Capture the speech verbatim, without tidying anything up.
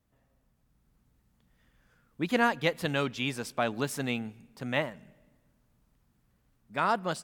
We cannot get to know Jesus by listening to men. God must